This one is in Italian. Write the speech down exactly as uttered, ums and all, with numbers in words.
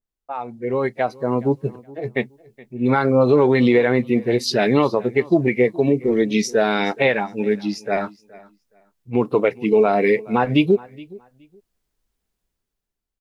l'albero e cascano tutti, rimangono solo quelli veramente interessati. Non lo so, perché Kubrick è comunque un regista, era un regista molto particolare, ma di cui